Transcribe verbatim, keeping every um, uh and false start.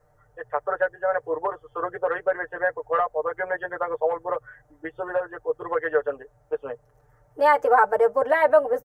जे छात्र छात्री जो पूर्व सुरक्षित रही पारे से कड़ा पदक्षेप नहीं सम्बलपुर विश्वविद्यालय जे कर्तृपक्ष जे अच्छा निहाती भाव में बुर्ला